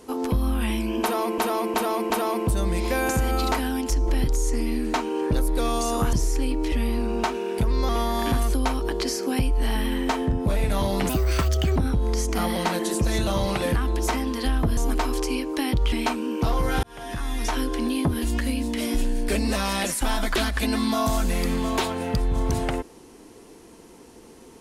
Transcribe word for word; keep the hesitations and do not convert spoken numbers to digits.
Boring. Talk, talk, talk, talk to me, girl. Said you'd go into bed soon. Let's go. So I sleep through. Come on. And I thought I'd just wait there. Wait on. Till I had to come up the stairs. I won't let you stay lonely. And I pretended I was snuck off to your bedroom. Alright. I was hoping you were creeping. Good night. It's five o'clock in the morning.